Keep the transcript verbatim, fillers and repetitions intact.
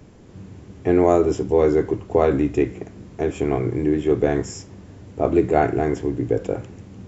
And while the supervisor could quietly take action on individual banks, public guidelines would be better.